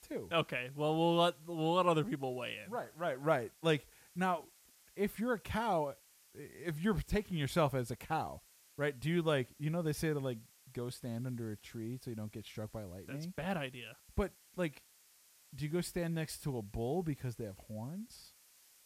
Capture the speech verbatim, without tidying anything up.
too. Okay, well we'll let we'll let other people weigh in. Right, right, right. Like now, if you're a cow, if you're taking yourself as a cow, right? Do you like you know they say to like go stand under a tree so you don't get struck by lightning? That's a bad idea. But like, do you go stand next to a bull because they have horns?